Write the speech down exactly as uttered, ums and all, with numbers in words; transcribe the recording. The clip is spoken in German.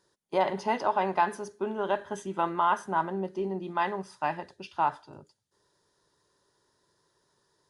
Er enthält auch ein ganzes Bündel repressiver Maßnahmen, mit denen die Meinungsfreiheit bestraft wird.